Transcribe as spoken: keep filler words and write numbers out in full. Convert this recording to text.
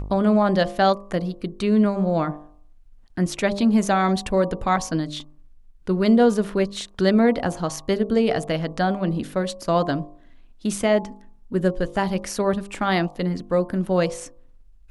Onawandah felt that he could do no more, and stretching his arms toward the parsonage, the windows of which glimmered as hospitably as they had done when he first saw them, he said, with a pathetic sort of triumph in his broken voice,